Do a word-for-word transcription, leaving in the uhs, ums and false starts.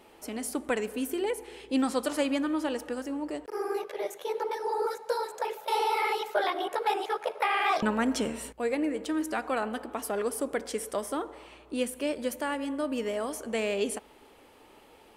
súper difíciles y nosotros ahí viéndonos al espejo así como que ay, pero es que no me gusto, estoy fea y fulanito me dijo qué tal. No manches. Oigan, y de hecho me estoy acordando que pasó algo súper chistoso y es que yo estaba viendo videos de Isabel